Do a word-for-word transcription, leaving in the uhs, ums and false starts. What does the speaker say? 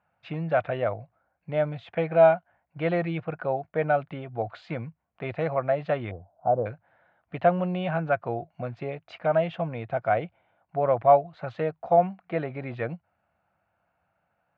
फिन जाथायाव नेम सिफायग्रा गेलेरिफोरखौ पेनाल्टी बक्ससिम दैथायहरनाय जायो आरो बिथांमोननि हान्जाखौ मोनसे थिखानाय समनि थाखाय बरफआव सासे खम गेलेगिरिजों